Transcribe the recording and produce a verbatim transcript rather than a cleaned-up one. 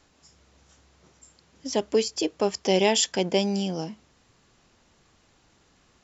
запусти повторяшка данила